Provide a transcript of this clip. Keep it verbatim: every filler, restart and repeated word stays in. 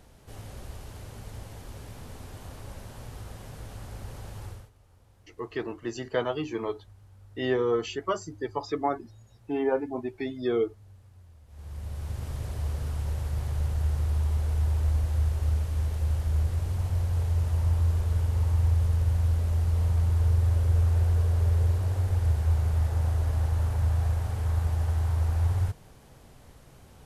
Ok, donc les îles Canaries, je note. Et euh, je sais pas si t'es forcément allé, si t'es allé dans des pays. euh,